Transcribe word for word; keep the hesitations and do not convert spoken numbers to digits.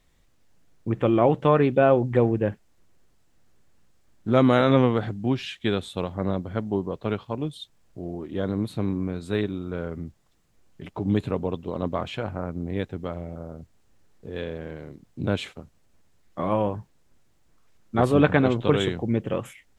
ويطلعوه طاري بقى والجو ده. لا، ما انا ما بحبوش كده الصراحه، انا بحبه يبقى طري خالص. ويعني مثلا زي ال- الكمثرى برضو انا بعشقها ان هي تبقى آه، ناشفه، اه، انا عايز بس اقول ما لك انا ما تبقاش باكلش طريه. الكمثرى اصلا.